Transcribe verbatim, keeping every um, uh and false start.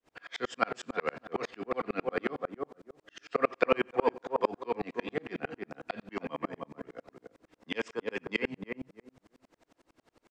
шестнадцатого после горных боев сорок второй полк полковника Егина отбил Мамаева. Несколько дней